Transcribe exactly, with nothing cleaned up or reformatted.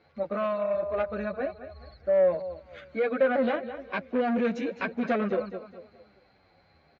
मकर कला करिया पे तो ये गोटे रहिला आकु आहुरी अछि आकु चलंतो